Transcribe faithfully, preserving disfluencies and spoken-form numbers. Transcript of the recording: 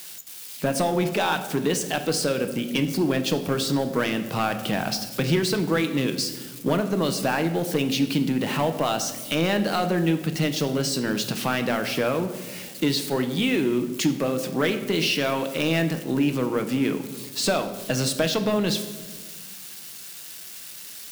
That's all we've got for this episode of the Influential Personal Brand Podcast. But here's some great news. One of the most valuable things you can do to help us and other new potential listeners to find our show is for you to both rate this show and leave a review. So, as a special bonus